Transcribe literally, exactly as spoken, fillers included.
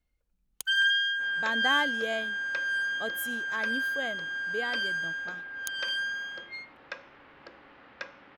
Banda aliye oti anyifuem be aliye dokpa.